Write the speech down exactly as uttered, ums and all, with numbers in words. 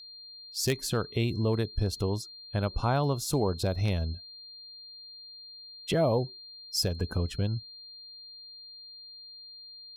six or eight loaded pistols, and a pile of swords at hand. "Joe," said the coachman.